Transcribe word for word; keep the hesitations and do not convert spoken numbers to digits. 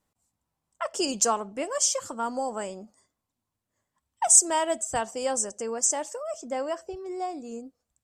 Ad k-yeǧǧ Rebbi a ccix d amuḍin. Asmi ara d-terr tyaẓiḍt i wasertu, ad k-d-awiɣ timellalin.